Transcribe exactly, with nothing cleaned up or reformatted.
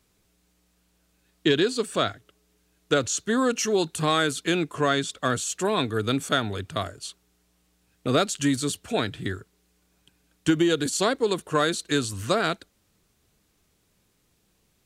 It is a fact that spiritual ties in Christ are stronger than family ties. Now that's Jesus' point here. To be a disciple of Christ is that